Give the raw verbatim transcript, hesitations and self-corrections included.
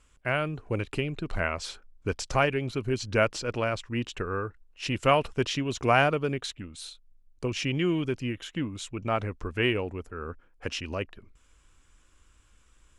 And when it came to pass that tidings of his debts at last reached her, she felt that she was glad of an excuse, though she knew that the excuse would not have prevailed with her had she liked him.